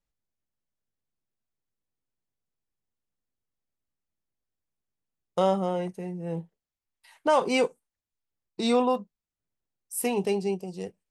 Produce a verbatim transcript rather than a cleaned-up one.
Aham, entendi. Não, e, e o Lu... Sim, entendi, entendi.